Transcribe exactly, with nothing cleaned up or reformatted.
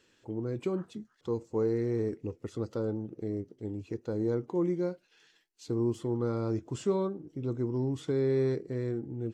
comuna de Chonchi. Esto fue, las personas estaban en, en ingesta de bebida alcohólica, se produce una discusión y lo que produce en el